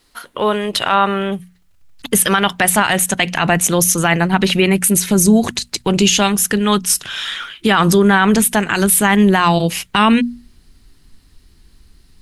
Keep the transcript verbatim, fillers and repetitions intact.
und ähm, ist immer noch besser, als direkt arbeitslos zu sein. Dann habe ich wenigstens versucht und die Chance genutzt. Ja, und so nahm das dann alles seinen Lauf. Ähm,